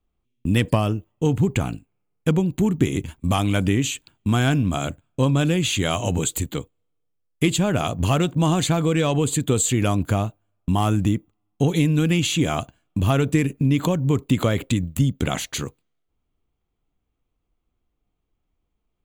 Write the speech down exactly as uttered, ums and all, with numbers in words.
নেপাল ও ভুটান এবং পূর্বে বাংলাদেশ, মায়ানমার ও মালয়েশিয়া অবস্থিত। এছাড়া ভারত মহাসাগরে অবস্থিত শ্রীলঙ্কা, মালদ্বীপ ও ইন্দোনেশিয়া ভারতের নিকটবর্তী কয়েকটি দ্বীপ রাষ্ট্র।